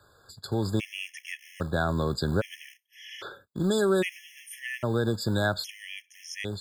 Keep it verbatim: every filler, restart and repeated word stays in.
tools need more downloads and revenue. You may already analytics and apps